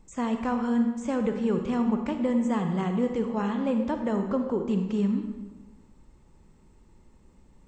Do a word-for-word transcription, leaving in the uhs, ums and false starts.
Size cao hơn, ét e o được hiểu theo một cách đơn giản là đưa từ khóa lên top đầu công cụ tìm kiếm.